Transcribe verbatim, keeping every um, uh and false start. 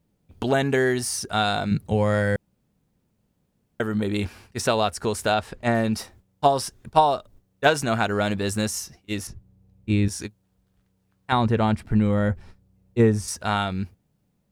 blenders um, or whatever, maybe. They sell lots of cool stuff. And Paul's Paul does know how to run a business. He's he's a talented entrepreneur. Is um,